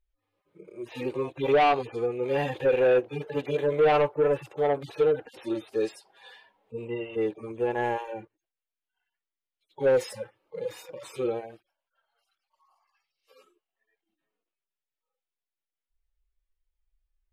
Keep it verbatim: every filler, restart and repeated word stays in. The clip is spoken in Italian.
ci incontriamo secondo me per due o tre giorni a Milano oppure una settimana a Barcellona è più lo stesso, quindi conviene, può essere, può essere, assolutamente.